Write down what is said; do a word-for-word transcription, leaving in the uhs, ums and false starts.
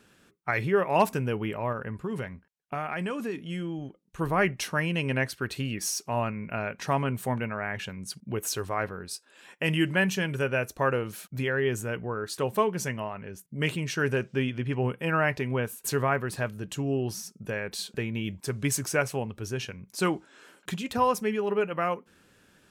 I hear often that we are improving. Uh, I know that you provide training and expertise on uh, trauma-informed interactions with survivors. And you'd mentioned that that's part of the areas that we're still focusing on, is making sure that the, the people interacting with survivors have the tools that they need to be successful in the position. So could you tell us maybe a little bit about